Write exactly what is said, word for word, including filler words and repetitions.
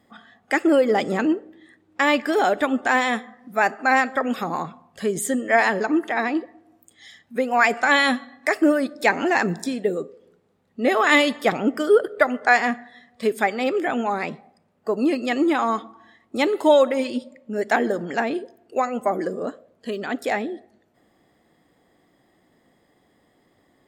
Các ngươi là nhánh, ai cứ ở trong ta và ta trong họ thì sinh ra lắm trái. Vì ngoài ta các ngươi chẳng làm chi được. Nếu ai chẳng cứ trong ta thì phải ném ra ngoài, cũng như nhánh nho, nhánh khô đi người ta lượm lấy, quăng vào lửa thì nó cháy.